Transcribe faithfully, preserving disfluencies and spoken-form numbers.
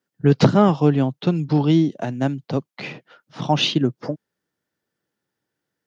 Le train reliant Thonburi à Namtok franchit le pont.